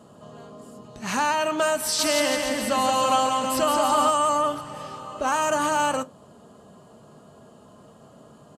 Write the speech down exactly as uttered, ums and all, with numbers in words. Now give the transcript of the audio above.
هر مسجد هزاران اتاق بر هر